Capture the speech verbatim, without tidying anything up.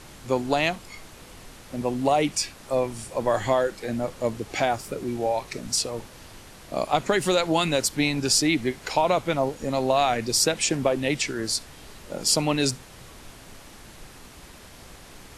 the lamp and the light of, of our heart and of, of the path that we walk in. So uh, I pray for that one that's being deceived, caught up in a in a lie. Deception by nature is uh, someone is